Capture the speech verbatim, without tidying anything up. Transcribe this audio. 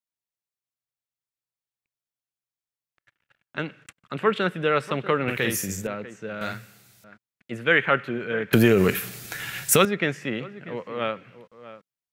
And unfortunately, there are some corner cases that uh, it's very hard to, uh, to deal with. So as you can see, uh,